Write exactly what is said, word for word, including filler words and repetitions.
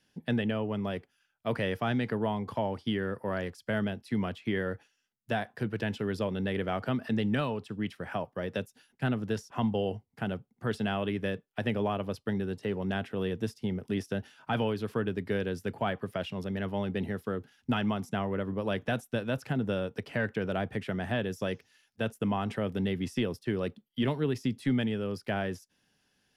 And they know when like, okay, if I make a wrong call here or I experiment too much here, that could potentially result in a negative outcome. And they know to reach for help, right? That's kind of this humble kind of personality that I think a lot of us bring to the table naturally at this team, at least. And I've always referred to the good as the quiet professionals. I mean, I've only been here for nine months now or whatever, but like that's the, that's kind of the the character that I picture in my head is like, that's the mantra of the Navy SEALs too. Like you don't really see too many of those guys